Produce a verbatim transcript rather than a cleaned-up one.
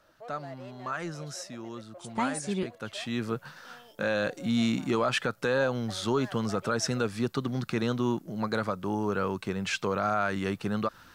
está mais ansioso, com mais expectativa. É, e eu acho que até uns oito anos atrás você ainda via todo mundo querendo uma gravadora ou querendo estourar e aí querendo